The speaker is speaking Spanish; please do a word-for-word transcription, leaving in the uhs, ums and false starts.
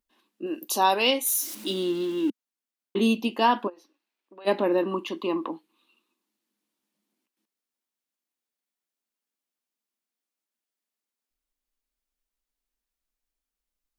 ¿sabes? Y política, pues voy a perder mucho tiempo.